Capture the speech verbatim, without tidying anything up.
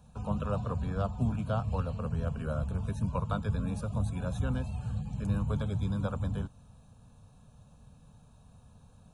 contra la propiedad pública o la propiedad privada. Creo que es importante tener esas consideraciones, teniendo en cuenta que tienen de repente